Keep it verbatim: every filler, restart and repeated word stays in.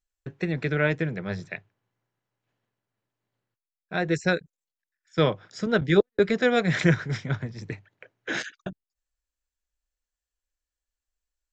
勝手に受け取られてるんだよ、マジで。あ、でさ、そう、そんな病院で受け取るわけないのよ、マジで。